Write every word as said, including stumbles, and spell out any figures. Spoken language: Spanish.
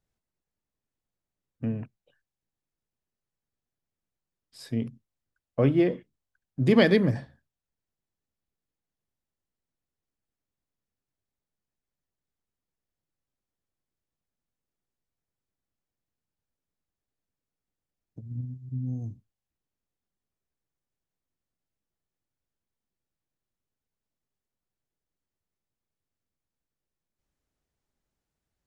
Mm, sí. Oye, dime, dime. Mm,